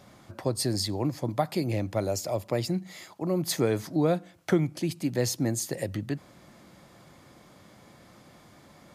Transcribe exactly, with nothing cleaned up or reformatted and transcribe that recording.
Prozession vom Buckingham-Palast aufbrechen und um zwölf Uhr pünktlich die Westminster Abbey betreten.